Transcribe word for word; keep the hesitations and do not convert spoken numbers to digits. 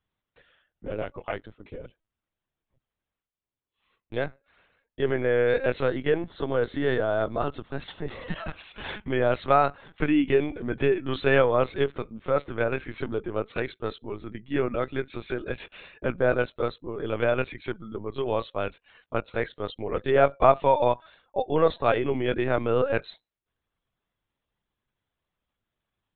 hvad der er korrekt og forkert. Ja, jamen øh, altså igen, så må jeg sige, at jeg er meget tilfreds med jeres, med jeres svar. Fordi igen, med det, nu sagde jeg jo også efter den første hverdagseksempel, at det var trickspørgsmål, så det giver jo nok lidt sig selv, at, at hverdagsspørgsmål, eller hverdagseksempel nummer to også var et, var et trickspørgsmål. Og det er bare for at, at understrege endnu mere det her med, at